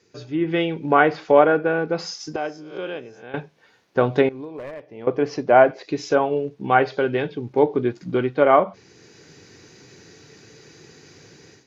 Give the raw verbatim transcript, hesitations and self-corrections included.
vivem mais fora da, das cidades litorâneas, né? Então tem Lulé, tem outras cidades que são mais para dentro, um pouco do, do litoral.